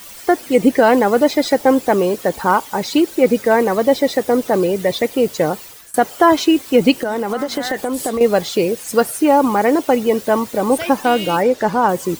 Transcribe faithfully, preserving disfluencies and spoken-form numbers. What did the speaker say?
सप्तत्यधिकनवदशशतं तमे तथा अशीत्यधिकनवदशशतं तमे दशके च सप्ताशीत्यधिकनवदशशतं तमे वर्षे स्वस्य मरणपर्यन्तं प्रमुखः गायकः आसीत्।